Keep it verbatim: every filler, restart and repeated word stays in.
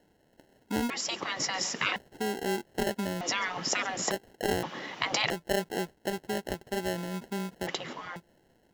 Number sequences zero seven seven and date of birth is thirtieth October nineteen thirty-four.